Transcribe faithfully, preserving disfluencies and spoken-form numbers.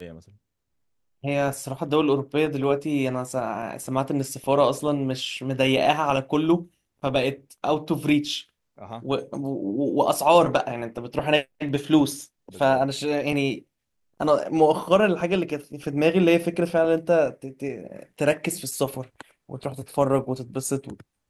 مثلا. هي الصراحة الدول الأوروبية دلوقتي أنا سع- سمعت إن السفارة أصلا مش مضيقاها على كله، فبقت أوت أوف ريتش. اها. و... و... وأسعار بقى، يعني أنت بتروح هناك بفلوس. بالظبط. فأنا ش... يعني أنا مؤخرا الحاجة اللي كانت في دماغي اللي هي فكرة فعلا أنت ت... ت... تركز في السفر وتروح تتفرج وتتبسط